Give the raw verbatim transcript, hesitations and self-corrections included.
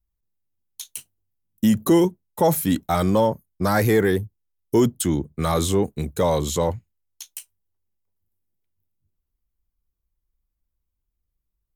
Iko kọfị anọ n'ahịrị, otu n'azụ nke ọzọ.